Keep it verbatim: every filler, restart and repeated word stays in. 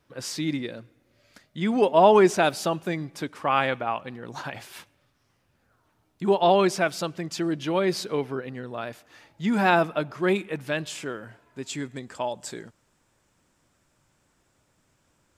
acedia, you will always have something to cry about in your life. You will always have something to rejoice over in your life. You have a great adventure that you have been called to.